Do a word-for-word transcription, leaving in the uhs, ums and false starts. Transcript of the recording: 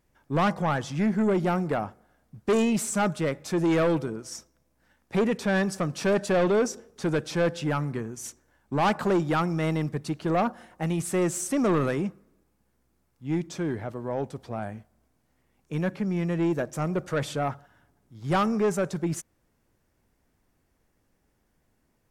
Likewise, you who are younger, be subject to the elders. Peter turns from church elders to the church youngers, likely young men in particular, and he says, similarly, you too have a role to play. In a community that's under pressure, youngers are to be